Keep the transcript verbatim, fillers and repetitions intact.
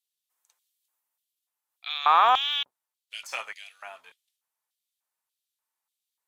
Uh, That's how they got around it.